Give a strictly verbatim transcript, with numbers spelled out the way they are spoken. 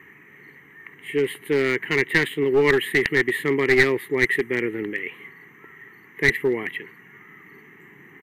Just uh, kind of testing the water, see if maybe somebody else likes it better than me. Thanks for watching.